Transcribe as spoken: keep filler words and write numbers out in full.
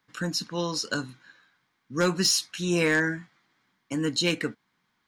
principles of Robespierre and the Jacobins.